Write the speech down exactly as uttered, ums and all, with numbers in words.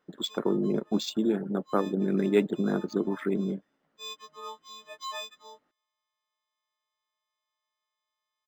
Двусторонние усилия, направленные на ядерное разоружение.